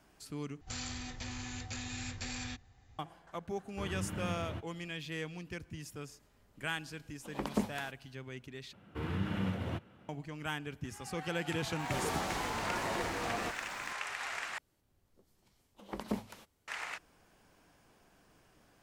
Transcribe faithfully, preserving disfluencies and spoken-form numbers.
Soro. Há pouco hoje está homenageia muitos artistas, grandes artistas de nossa terra que já vai querer porque é um grande artista, só que ele é querer chantar.